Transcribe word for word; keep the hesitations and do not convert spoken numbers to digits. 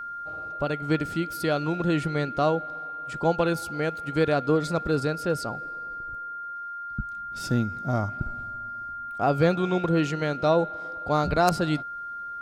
para que verifique se há número regimental de comparecimento de vereadores na presente sessão. Sim, há. Havendo o número regimental, com a graça de